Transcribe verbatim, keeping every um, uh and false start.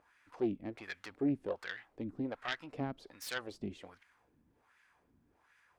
Complete. Empty the debris filter, then clean the parking caps and service station with